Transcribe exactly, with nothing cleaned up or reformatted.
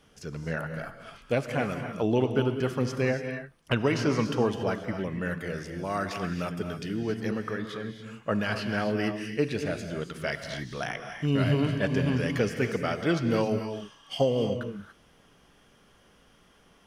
in America. That's kind of a little bit of difference there. And racism towards black people in America has largely nothing to do with immigration or nationality. It just has to do with the fact that you're black, mm-hmm. right? At the end of the day, because think about it, there's no home